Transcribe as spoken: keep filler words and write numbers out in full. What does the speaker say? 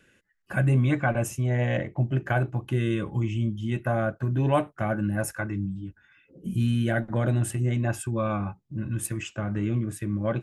Academia, cara, assim, é complicado porque hoje em dia tá tudo lotado, né, as academias. E agora, não sei aí na sua, no seu estado aí, onde você mora,